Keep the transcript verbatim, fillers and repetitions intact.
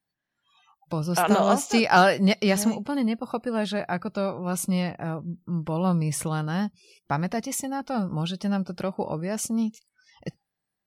pozostalosti, ano. Ale ne, ja som úplne nepochopila, že ako to vlastne uh, bolo myslené. Pamätáte si na to? Môžete nám to trochu objasniť?